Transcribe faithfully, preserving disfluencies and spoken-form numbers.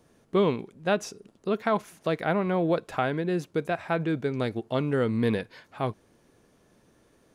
Boom. That's, look how, like, I don't know what time it is, but that had to have been like under a minute. How